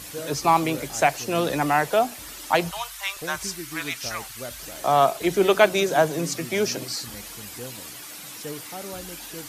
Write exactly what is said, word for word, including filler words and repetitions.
Islam being exceptional in America. I don't think that's really true. Uh, if you look at these as institutions, so how do I make sure